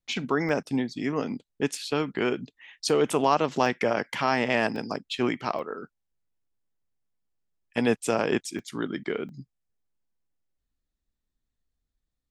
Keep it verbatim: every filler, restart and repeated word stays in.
should bring that to New Zealand. It's so good. So it's a lot of like uh, cayenne and like chili powder, and it's uh it's it's really good.